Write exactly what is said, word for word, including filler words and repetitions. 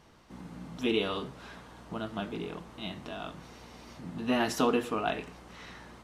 video, one of my video, and um, then I sold it for like